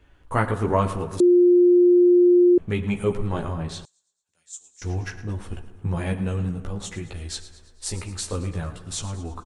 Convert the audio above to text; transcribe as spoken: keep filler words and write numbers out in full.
Crack of the rifle of the made me open my eyes. I saw George Milford, whom I had known in the Pell Street days, sinking slowly down to the sidewalk.